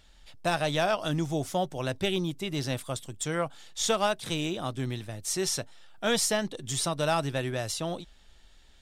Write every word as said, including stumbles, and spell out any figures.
Par ailleurs, un nouveau fonds pour la pérennité des infrastructures sera créé en deux mille vingt-six, un cent du cent dollars d'évaluation